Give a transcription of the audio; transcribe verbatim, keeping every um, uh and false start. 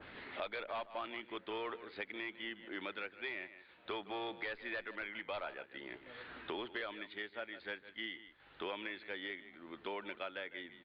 अगर आप पानी को तोड़ सकने की हिम्मत रखते हैं तो वो गैसेज ऑटोमेटिकली बाहर आ जाती हैं। तो उस पर हमने छः साल रिसर्च की, तो हमने इसका ये तोड़ निकाला है कि